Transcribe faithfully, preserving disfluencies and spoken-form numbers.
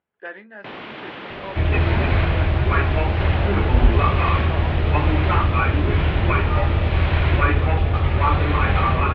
در این نتیجه